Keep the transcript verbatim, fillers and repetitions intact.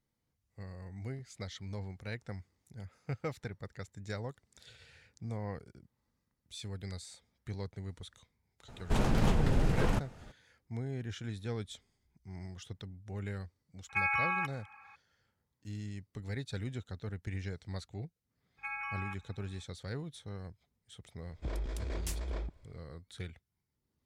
Мы с нашим новым проектом, авторы подкаста «Диалог». Но сегодня у нас пилотный выпуск, как я уже сказал, проекта. Мы решили сделать что-то более узконаправленное и поговорить о людях, которые переезжают в Москву, о людях, которые здесь осваиваются. И, собственно, это и есть цель